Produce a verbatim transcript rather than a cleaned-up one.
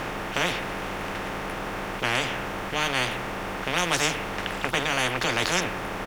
เฮ้ยไหนว่าไงเล่ามาสิมันเป็นอะไรมันเกิดอะไรขึ้น